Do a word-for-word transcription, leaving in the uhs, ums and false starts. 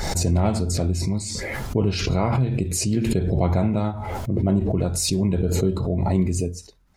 Nationalsozialismus wurde Sprache gezielt für Propaganda und Manipulation der Bevölkerung eingesetzt.